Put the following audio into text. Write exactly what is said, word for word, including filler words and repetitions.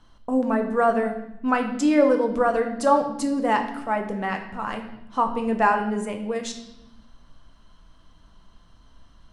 "Oh, my brother, my dear little brother, don't do that," cried the magpie, hopping about in his anguish.